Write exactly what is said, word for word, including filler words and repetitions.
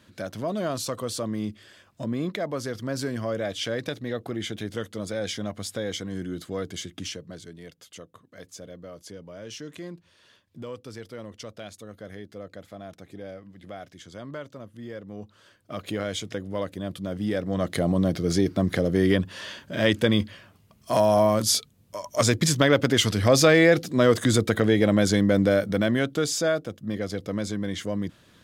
Tehát van olyan szakasz, ami, ami inkább azért mezőnyhajrát sejtett, még akkor is, hogyha itt rögtön az első nap az teljesen őrült volt, és egy kisebb mezőny ért csak egyszerre be a célba elsőként, de ott azért olyanok csatáztak, akár Hayter, akár Van Aert, akire úgy várt is az embert, a Viermo, aki ha esetleg valaki nem tudná, Viermónak kell mondani, tehát az ét nem kell a végén ejteni, az az egy picit meglepetés volt, hogy hazaért, na jót küzdöttek a végén a mezőnyben, de, de nem jött össze, tehát még azért a mezőnyben is van mit